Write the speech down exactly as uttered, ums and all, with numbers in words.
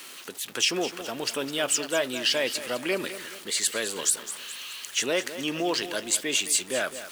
Почему? Потому что, не обсуждая, не решая эти проблемы вместе с производством, человек не может обеспечить себя